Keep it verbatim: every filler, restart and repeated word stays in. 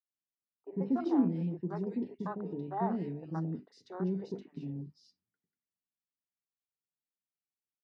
The official name of the regulatory body vary amongst jurisdictions.